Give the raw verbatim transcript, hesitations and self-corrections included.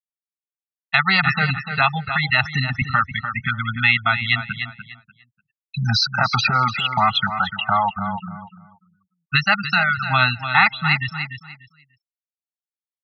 Every episode is double predestined to be perfect because it was made by the infinite. This episode is sponsored by Calvin. This episode was actually this